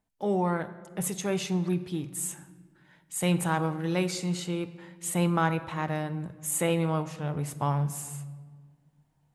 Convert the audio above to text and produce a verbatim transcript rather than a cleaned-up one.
or a situation repeats. Same type of relationship, same money pattern, same emotional response.